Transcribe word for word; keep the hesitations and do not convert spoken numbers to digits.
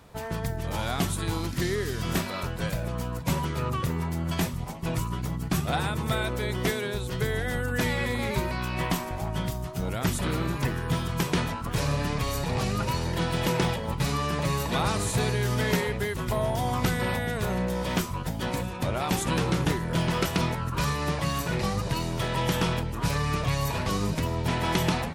I'm still hearing about that. I might be good as Barry, but I'm still here. My city may be falling, but I'm still here.